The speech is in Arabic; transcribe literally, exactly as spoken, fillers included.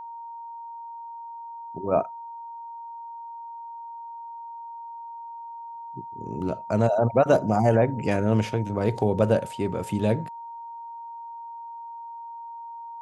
و... لا، انا انا بدأ معاه لاج، يعني انا مش هكدب عليك، هو بدأ في يبقى فيه لاج.